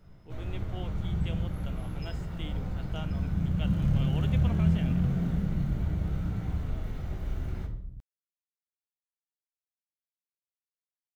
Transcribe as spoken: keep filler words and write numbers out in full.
オルネポを聞いて思ったのは、話している方の見方、これオルネポの話じゃないんだ。